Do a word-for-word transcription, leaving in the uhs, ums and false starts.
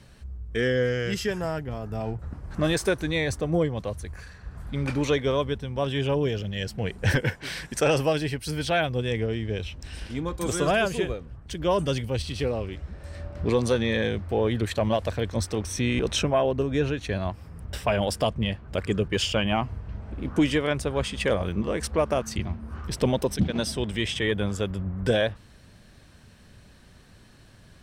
I się nagadał. No niestety nie jest to mój motocykl. Im dłużej go robię, tym bardziej żałuję, że nie jest mój. I coraz bardziej się przyzwyczajam do niego i wiesz, mimo to, zastanawiam się, czy go oddać właścicielowi. Urządzenie po iluś tam latach rekonstrukcji otrzymało drugie życie. No. Trwają ostatnie takie dopieszczenia i pójdzie w ręce właściciela do eksploatacji. No. Jest to motocykl N S U dwieście jeden Z D.